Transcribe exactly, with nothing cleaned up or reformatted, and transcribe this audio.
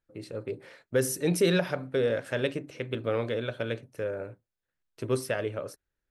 مفيش أوي. بس انت ايه اللي حب خلاكي تحبي البرمجة؟ ايه اللي خلاكي ت- تبصي عليها اصلا؟